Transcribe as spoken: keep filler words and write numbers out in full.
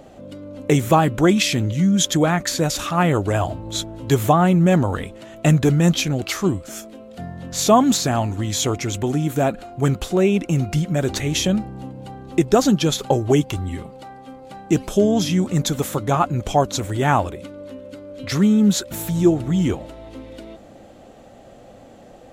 a vibration used to access higher realms, divine memory, and dimensional truth. Some sound researchers believe that when played in deep meditation, it doesn't just awaken you. It pulls you into the forgotten parts of reality. Dreams feel real.